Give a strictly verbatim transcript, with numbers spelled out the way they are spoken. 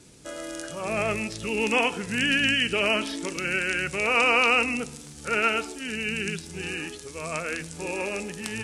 Kannst du noch widerstreben? Es ist nicht weit von hier.